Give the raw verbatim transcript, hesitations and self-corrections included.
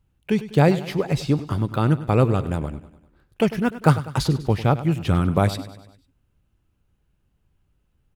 تُہۍ کیٛازِ چھِو اسہِ یِم احمقانہٕ پلو لاگناوان؟ تۄہہ چھُنا کانٛہہ اصل پۄشاک یُس جان باسہِ؟